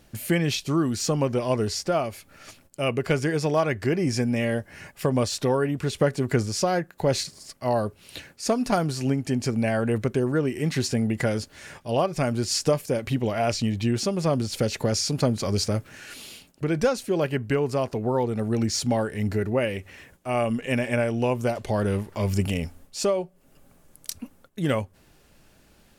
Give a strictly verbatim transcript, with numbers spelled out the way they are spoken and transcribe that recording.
finish through some of the other stuff uh, because there is a lot of goodies in there from a story perspective, because the side quests are sometimes linked into the narrative, but they're really interesting because a lot of times it's stuff that people are asking you to do. Sometimes it's fetch quests, sometimes it's other stuff, but it does feel like it builds out the world in a really smart and good way. Um, and, and I love that part of, of the game. So, you know,